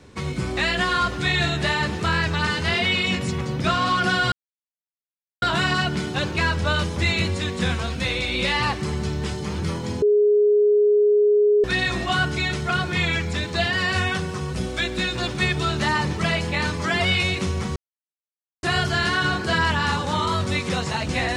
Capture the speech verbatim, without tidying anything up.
And I feel that by my age, gonna have a cup of tea to turn on me, yeah. Been walking from here to there, between the people that break and break. Tell them that I won't because I can.